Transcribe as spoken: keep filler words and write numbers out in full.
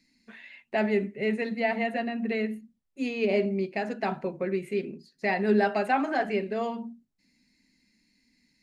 También es el viaje a San Andrés y en mi caso tampoco lo hicimos. O sea, nos la pasamos haciendo